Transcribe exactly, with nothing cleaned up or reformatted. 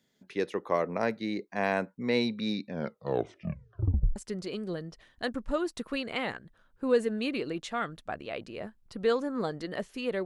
Pietro Carnegie, and maybe uh, Austin. to England and proposed to Queen Anne, who was immediately charmed by the idea, to build in London a theatre